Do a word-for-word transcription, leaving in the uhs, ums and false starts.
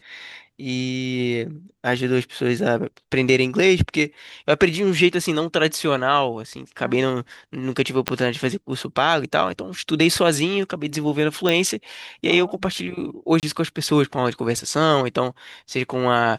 E ajudou as pessoas a aprenderem inglês, porque eu aprendi de um jeito assim não tradicional, assim, acabei não, nunca tive a oportunidade de fazer curso pago e tal, então estudei sozinho, acabei desenvolvendo a fluência, e aí eu compartilho hoje isso com as pessoas, com aula de conversação, então, seja com a